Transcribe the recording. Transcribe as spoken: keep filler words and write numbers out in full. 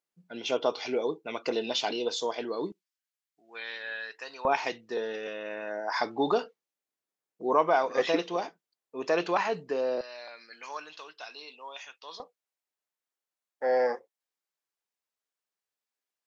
المشاوي بتاعته حلوه قوي، ده ما اتكلمناش عليه بس هو حلو قوي. وتاني واحد حجوجه، ورابع ثالث واحد وثالث واحد اللي هو اللي انت قلت عليه اللي هو يحيى الطازه. اه